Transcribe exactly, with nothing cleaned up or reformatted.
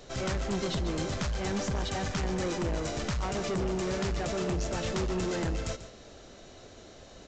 air conditioning, A M slash F M radio, auto dimming mirror W slash reading lamp.